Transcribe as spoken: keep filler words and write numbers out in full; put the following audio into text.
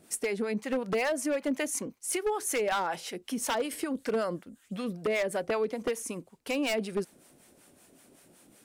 estejam entre o dez e o oitenta e cinco. Se você acha que sair filtrando dos dez até o oitenta e cinco quem é divisor